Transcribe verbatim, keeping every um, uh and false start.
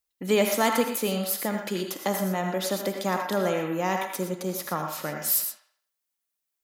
The athletic teams compete as members of the Capital Area Activities Conference.